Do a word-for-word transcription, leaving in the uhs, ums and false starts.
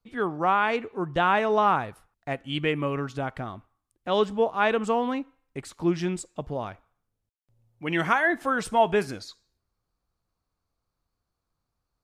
Keep your ride or die alive at ebay motors dot com. Eligible items only. Exclusions apply. When you're hiring for your small business,